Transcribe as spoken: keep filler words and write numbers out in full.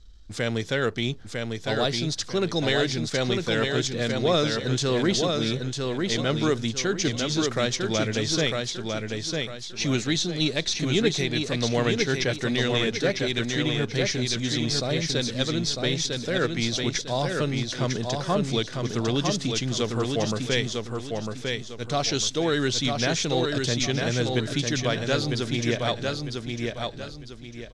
family therapy, family therapy, a licensed clinical marriage and family therapist, and was until recently until recently a member of the Church of Jesus Christ of Latter-day Saints. She was recently excommunicated from the Mormon Church after nearly a decade of treating her patients using science and evidence-based therapies, which often come into conflict with the religious teachings of her former faith. Natasha's story received national attention and has been featured by dozens of media outlets.